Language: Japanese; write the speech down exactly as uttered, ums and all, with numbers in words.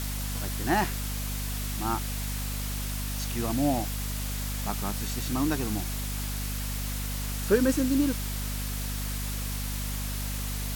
か言ってね、まあ地球はもう爆発してしまうんだけども、そういう目線で見る